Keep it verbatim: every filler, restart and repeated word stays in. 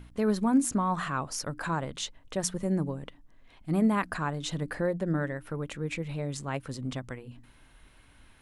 There was one small house or cottage just within the wood, and in that cottage had occurred the murder for which Richard Hare's life was in jeopardy.